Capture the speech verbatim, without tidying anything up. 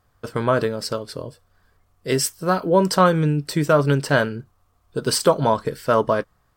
worth reminding ourselves of is that one time in two thousand ten that the stock market fell by